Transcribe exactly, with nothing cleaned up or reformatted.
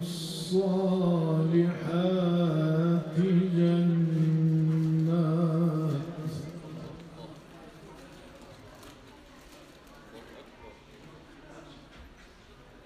الصالحات جنات